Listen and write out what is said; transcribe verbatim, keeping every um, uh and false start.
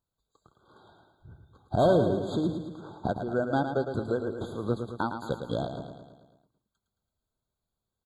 Oh, Chief, have you remembered the lyrics for the anthem yet?